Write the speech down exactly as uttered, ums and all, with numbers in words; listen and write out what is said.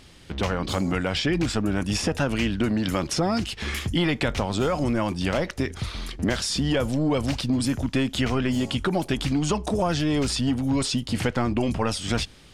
Le temps est en train de me lâcher, nous sommes le lundi sept avril deux mille vingt-cinq, il est quatorze heures, on est en direct et merci à vous, à vous qui nous écoutez, qui relayez, qui commentez, qui nous encouragez aussi, vous aussi qui faites un don pour l'association